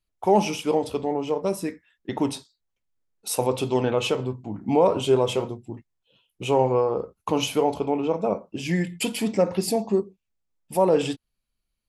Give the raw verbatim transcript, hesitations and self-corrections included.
Quand je suis rentré dans le jardin, c'est, écoute, ça va te donner la chair de poule. Moi, j'ai la chair de poule. Genre, euh, quand je suis rentré dans le jardin, j'ai eu tout de suite l'impression que, voilà,